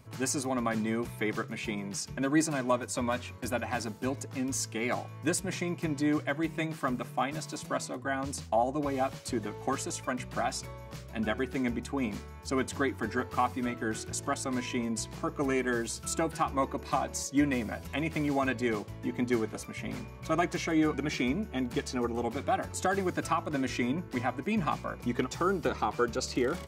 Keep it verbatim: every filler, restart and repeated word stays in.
This is one of my new favorite machines, and the reason I love it so much is that it has a built-in scale. This machine can do everything from the finest espresso grounds all the way up to the coarsest French press and everything in between. So it's great for drip coffee makers, espresso machines, percolators, stovetop mocha pots, you name it. Anything you want to do, you can do with this machine. So I'd like to show you the machine and get to know it a little bit better. Starting with the top of the machine, we have the bean hopper. You can turn the hopper just here,